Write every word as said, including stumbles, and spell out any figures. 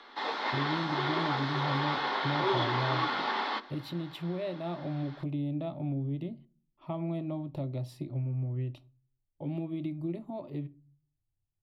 ebindi by'omubiri hamwe n'akarwara. Eki nikihwera omu kurinda omubiri hamwe n'obutagasi omu mubiri. Omubiri guriho